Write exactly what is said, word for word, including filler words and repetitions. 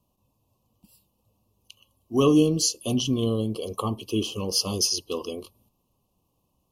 Williams Engineering and Computational Sciences Building.